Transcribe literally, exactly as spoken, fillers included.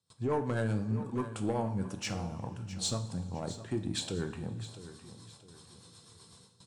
The old man looked long at the child, and something like pity stirred him.